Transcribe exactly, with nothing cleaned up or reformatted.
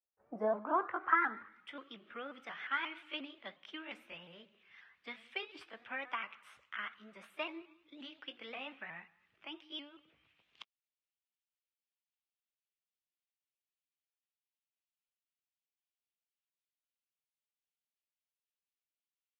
The rotor pump to improve the high filling accuracy. The finished products are in the same liquid level. Thank you.